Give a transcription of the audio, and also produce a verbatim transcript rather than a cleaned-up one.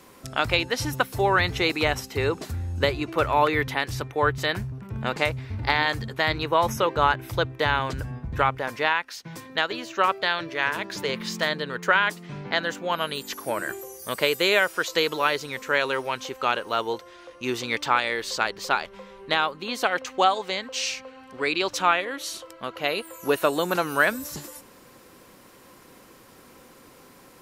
Okay, this is the four inch A B S tube that you put all your tent supports in, okay? And then you've also got flip-down, drop-down jacks. Now, these drop-down jacks, they extend and retract, and there's one on each corner, okay? They are for stabilizing your trailer once you've got it leveled using your tires side to side. Now, these are twelve inch radial tires, okay, with aluminum rims.